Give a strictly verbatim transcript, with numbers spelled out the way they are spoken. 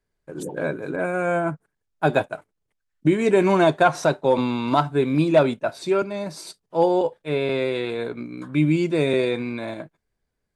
La, la, la. Acá está. ¿Vivir en una casa con más de mil habitaciones o eh, vivir en,